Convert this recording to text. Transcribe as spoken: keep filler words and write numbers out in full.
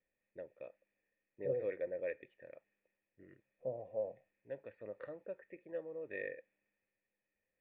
なんかネオソウルが流れてきたら、うん、はあはあ、なんかその感覚的なもので